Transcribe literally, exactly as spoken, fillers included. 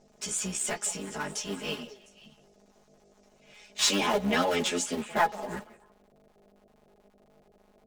to see sex scenes on T V. She had no interest in prep work.